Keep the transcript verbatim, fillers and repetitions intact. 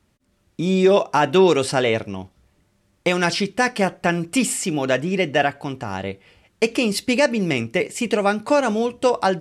Io adoro Salerno. È una città che ha tantissimo da dire e da raccontare e che inspiegabilmente si trova ancora molto al